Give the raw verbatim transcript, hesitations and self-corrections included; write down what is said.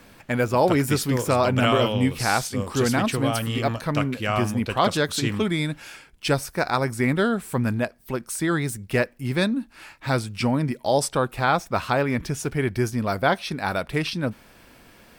And as always, this week saw a number of new cast and crew announcements for the upcoming Disney projects, including Jessica Alexander from the Netflix series Get Even has joined the all-star cast of the highly anticipated Disney live-action adaptation of